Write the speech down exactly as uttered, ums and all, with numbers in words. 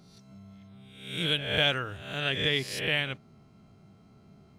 even better. And like they expand